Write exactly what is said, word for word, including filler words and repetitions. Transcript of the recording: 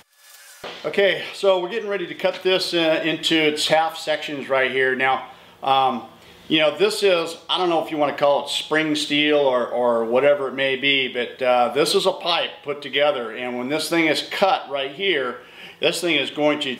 Okay, so we're getting ready to cut this uh, into its half sections right here. Now, um, you know, this is, I don't know if you want to call it spring steel or, or whatever it may be, but uh, this is a pipe put together, and when this thing is cut right here, this thing is going to